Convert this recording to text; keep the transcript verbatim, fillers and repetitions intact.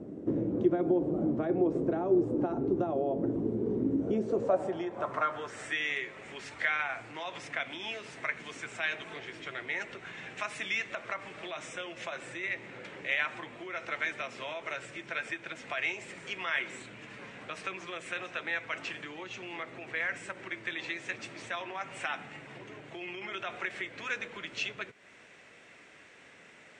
que vai, vai mostrar o status da obra. Isso facilita para você buscar novos caminhos, para que você saia do congestionamento, facilita para a população fazer é, a procura através das obras e trazer transparência e mais. Nós estamos lançando também a partir de hoje uma conversa por inteligência artificial no WhatsApp, com o número da Prefeitura de Curitiba.